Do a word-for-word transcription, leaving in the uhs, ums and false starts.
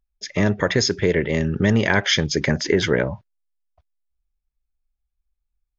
and participated in many actions against Israel.